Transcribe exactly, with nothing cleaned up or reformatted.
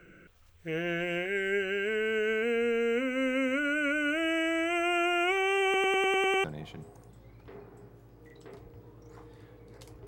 Donation.